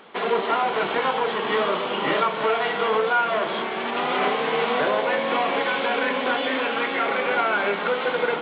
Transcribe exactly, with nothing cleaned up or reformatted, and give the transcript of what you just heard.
Buscado tercera posición, llegan por ahí todos lados. De momento, a final de recta, líder de carrera, el coche número